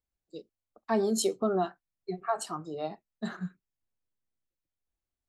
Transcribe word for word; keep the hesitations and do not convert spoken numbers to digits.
对，怕引起混乱，也怕抢劫。